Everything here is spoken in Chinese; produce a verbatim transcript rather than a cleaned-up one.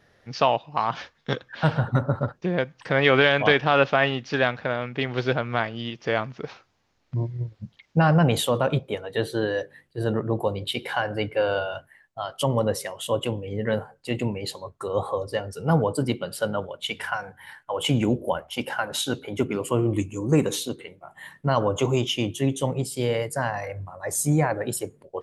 林少华。对，可能有的人对哇，他的翻译质量可能并不是很满意，这样子。嗯，那那你说到一点了，就是就是如如果你去看这个呃中文的小说，就没任就就没什么隔阂这样子。那我自己本身呢，我去看啊我去油管去看视频，就比如说旅游类的视频吧，那我就会去追踪一些在马来西亚的一些博